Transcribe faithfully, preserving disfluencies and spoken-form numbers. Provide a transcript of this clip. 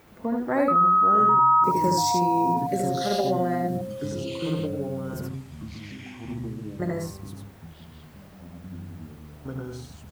Important, right? Right. Because she is an incredible woman. Is an incredible woman. Menace. Menace.